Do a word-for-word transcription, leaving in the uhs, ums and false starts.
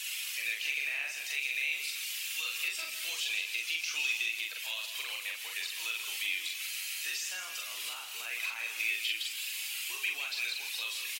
and they're kicking ass and taking names. Look, it's unfortunate if he truly did get the pause put on him for his political views. This sounds a lot like Hialeah Juicy. We'll be watching this one closely.